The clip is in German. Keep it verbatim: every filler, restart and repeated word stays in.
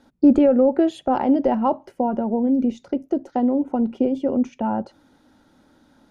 Ideologisch war eine der Hauptforderungen die strikte Trennung von Kirche und Staat.